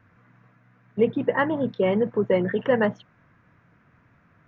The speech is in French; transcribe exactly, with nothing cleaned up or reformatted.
L'équipe américaine posa une réclamation.